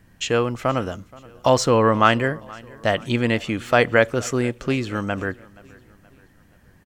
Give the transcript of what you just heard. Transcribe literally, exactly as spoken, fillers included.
show in front of them. Also a reminder that even if you fight recklessly, please remember